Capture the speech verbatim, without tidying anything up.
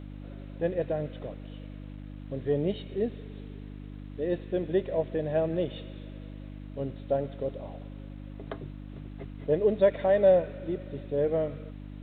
denn er dankt Gott. Und wer nicht isst, der isst im Blick auf den Herrn nicht und dankt Gott auch. Denn unser keiner liebt sich selber,